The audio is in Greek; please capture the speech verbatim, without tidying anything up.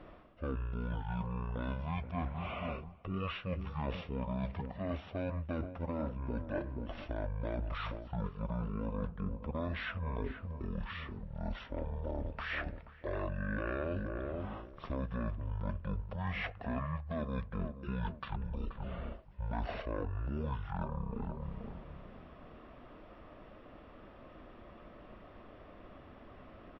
Πόσο διαφορετικά θα είναι τα πράγματα αν θα ανάψει πιο γρήγορα το πράσινο, όχι δεν θα ανάψει, αλλά θα το αντιμετωπίσει καλύτερα το κόκκινο, με χαμόγελο.